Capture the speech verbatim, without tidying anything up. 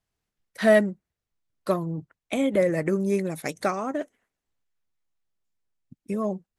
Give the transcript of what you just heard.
thêm, còn é đê là đương nhiên là phải có đó. Hiểu hông?